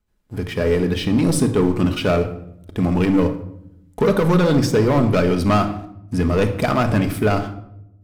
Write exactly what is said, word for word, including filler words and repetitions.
וכשהילד השני עושה טעות או נכשל, אתם אומרים לו, כל הכבוד על הניסיון והיוזמה, זה מראה כמה אתה נפלא.